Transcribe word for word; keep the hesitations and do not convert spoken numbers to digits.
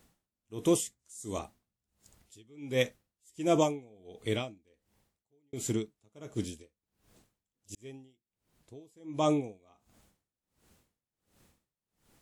ロトシックスは自分で好きな番号を選んで購入する宝くじで、事前に当選番号が